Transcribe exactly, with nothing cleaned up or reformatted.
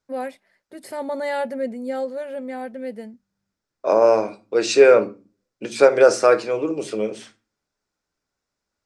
Var. Lütfen bana yardım edin. Yalvarırım yardım edin. Ah başım. Lütfen biraz sakin olur musunuz?